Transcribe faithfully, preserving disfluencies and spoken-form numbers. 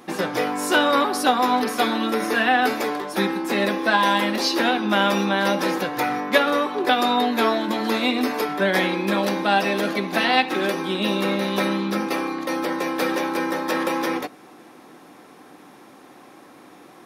Some song, song of the South, sweet potato pie, and I shut my mouth just to go, go, go the wind. There ain't nobody looking back again.